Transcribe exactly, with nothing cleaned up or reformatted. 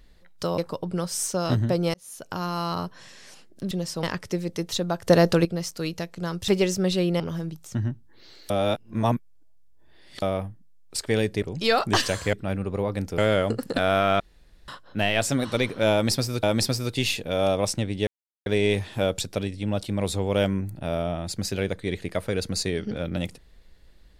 to jako obnos mm-hmm. peněz a že nesou aktivity třeba, které tolik nestojí, tak nám předěli jsme, že jiné mnohem víc. Mm-hmm. Uh, mám uh, skvělý tip, když tak je na jednu dobrou agenturu. Jo, jo. Uh, ne, já jsem tady, uh, my jsme se, to, uh, my jsme se totiž uh, vlastně viděli uh, před tady tímhletím rozhovorem, uh, jsme si dali takový rychlý kafe, kde jsme si uh, na některé